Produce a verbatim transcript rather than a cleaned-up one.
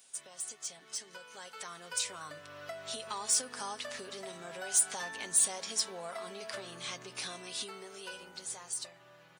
best attempt to look like Donald Trump. He also called Putin a murderous thug and said his war on Ukraine had become a humiliating disaster.